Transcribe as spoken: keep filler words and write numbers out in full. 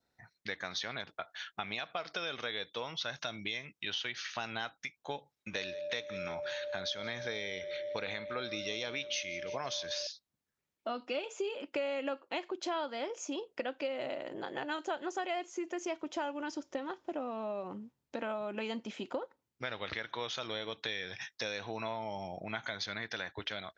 de canciones. A, a mí, aparte del reggaetón, ¿sabes? También yo soy fanático del techno. Canciones de, por ejemplo, el D J Avicii, ¿lo conoces? Ok, sí, que lo he escuchado de él, sí. Creo que no, no, no, no sabría decirte si he escuchado alguno de sus temas, pero, pero lo identifico. Bueno, cualquier cosa, luego te, te dejo uno, unas canciones y te las escucho. Bueno,